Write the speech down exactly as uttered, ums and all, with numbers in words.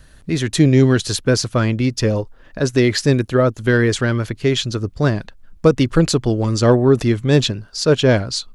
These are too numerous to specify in detail, as they extended throughout the various ramifications of the plant, but the principal ones are worthy of mention, such as